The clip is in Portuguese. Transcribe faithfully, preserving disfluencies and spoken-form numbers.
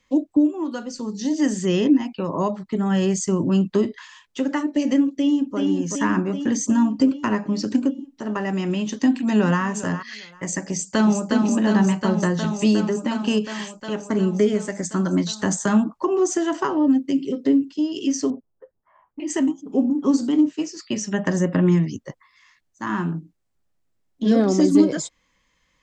o cúmulo do absurdo de dizer, né, que óbvio que não é esse o, o intuito, de que eu estava perdendo tempo ali, sabe? Eu falei assim, não, eu tenho que parar com isso, eu tenho que trabalhar minha mente, eu tenho que melhorar essa, essa questão, eu tenho que melhorar minha qualidade de vida, eu tenho que, que aprender essa questão da meditação. Como você já falou, né? Tem que- eu tenho que isso perceber o- os benefícios que isso vai trazer para minha vida, sabe? E eu Não, preciso mas é, muitas.